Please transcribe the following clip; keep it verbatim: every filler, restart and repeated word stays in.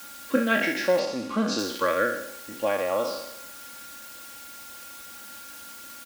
Put not your trust in princes, brother, replied Alice.